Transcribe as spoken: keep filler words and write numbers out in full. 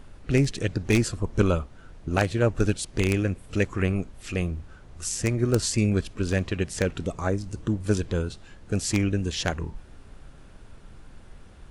Placed at the base of a pillar, lighted up with its pale and flickering flame, the singular scene which presented itself to the eyes of the two visitors concealed in the shadow.